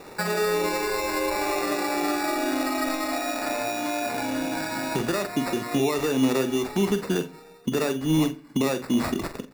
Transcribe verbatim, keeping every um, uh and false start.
Здравствуйте, уважаемые радиослушатели, дорогие братья и сестры!